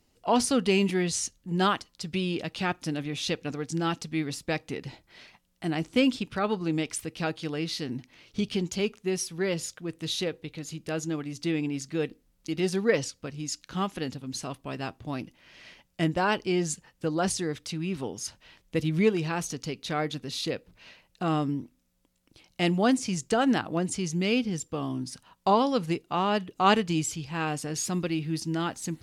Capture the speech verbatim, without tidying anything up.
Also dangerous not to be a captain of your ship. In other words, not to be respected. And I think he probably makes the calculation. He can take this risk with the ship because he does know what he's doing and he's good. It is a risk, but he's confident of himself by that point. And that is the lesser of two evils, that he really has to take charge of the ship. Um, and once he's done that, once he's made his bones, all of the odd oddities he has as somebody who's not simply